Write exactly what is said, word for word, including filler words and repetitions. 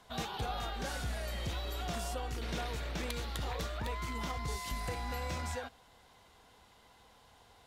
Cause on the low, being cold make you humble. Keep their names in